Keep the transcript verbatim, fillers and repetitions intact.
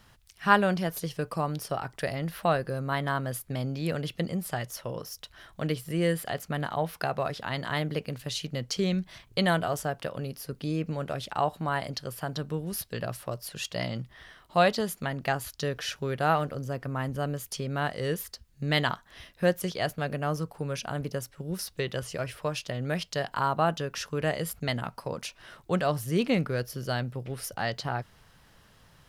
Hallo und herzlich willkommen zur aktuellen Folge. Mein Name ist Mandy und ich bin Insights-Host. Und ich sehe es als meine Aufgabe, euch einen Einblick in verschiedene Themen inner- und außerhalb der Uni zu geben und euch auch mal interessante Berufsbilder vorzustellen. Heute ist mein Gast Dirk Schröder und unser gemeinsames Thema ist Männer. Hört sich erstmal genauso komisch an wie das Berufsbild, das ich euch vorstellen möchte, aber Dirk Schröder ist Männercoach. Und auch Segeln gehört zu seinem Berufsalltag.